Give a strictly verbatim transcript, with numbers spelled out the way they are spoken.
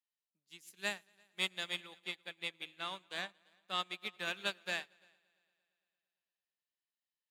जिसलै मैं नवें लोकें कन्नै मिलना होंदा है तां मिगी डर लगदा है।